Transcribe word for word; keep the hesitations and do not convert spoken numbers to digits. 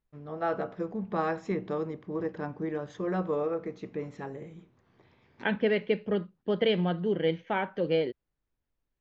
Non ha da preoccuparsi e torni pure tranquillo al suo lavoro che ci pensa lei. Anche perché pro- potremmo addurre il fatto che